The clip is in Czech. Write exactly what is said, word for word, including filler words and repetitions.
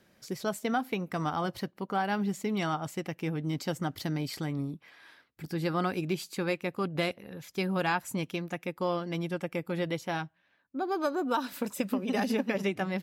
Jsi šla s těma finkama, ale předpokládám, že jsi měla asi taky hodně čas na přemýšlení, protože ono, i když člověk jako jde v těch horách s někým, tak jako není to tak jako, že jdeš a blablabla, furt si povídáš, že každý tam je